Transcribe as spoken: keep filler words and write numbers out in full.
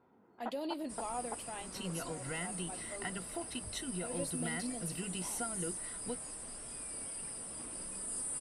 I don't even bother trying to... eighteen-year-old Randy and a forty-two-year-old man, Rudy Salu, were